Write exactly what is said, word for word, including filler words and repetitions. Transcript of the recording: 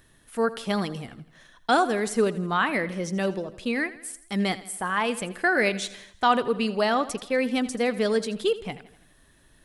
for killing him. Others who admired his noble appearance, immense size, and courage thought it would be well to carry him to their village and keep him.